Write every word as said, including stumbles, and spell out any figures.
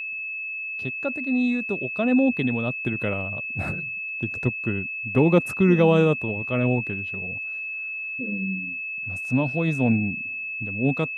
結果的に言うとお金儲けにもなってるから、TikTok、動画作る側だとお金儲けでしょ。うん。まあ、スマホ依存で儲かっ